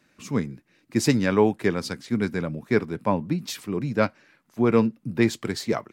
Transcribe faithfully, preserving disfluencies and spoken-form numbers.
Swain, que señaló que las acciones de la mujer de Palm Beach, Florida, fueron despreciables.